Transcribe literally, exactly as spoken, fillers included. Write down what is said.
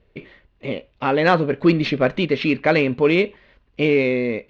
eh, ha allenato per quindici partite circa l'Empoli, e